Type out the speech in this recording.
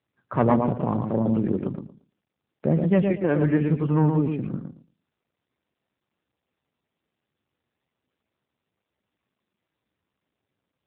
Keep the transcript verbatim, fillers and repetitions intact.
Kalan papağan falan duyuyordum. Belki gerçekten ömürleri çok uzun olduğu için mi?